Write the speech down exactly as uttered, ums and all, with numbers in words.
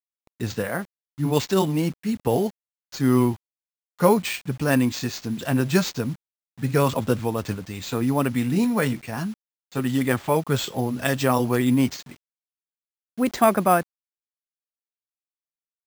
is there, you will still need people to coach the planning systems and adjust them because of that volatility. So you want to be lean where you can so that you can focus on agile where you need to be. We talk about